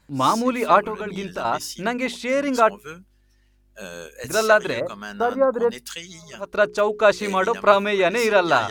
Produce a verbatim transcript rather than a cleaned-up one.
ಮಾಮೂಲಿ ಆಟೋಗಳಿಗಿಂತ ನಂಗೆ sharing auto ಇದ್ರಲ್ಲಾದ್ರೆ ಸರಿಯಾದ್ರೆ ಹತ್ರ ಚೌಕಾಶಿ ಮಾಡೋ ಪ್ರಮೇಯನೇ ಇರಲ್ಲ.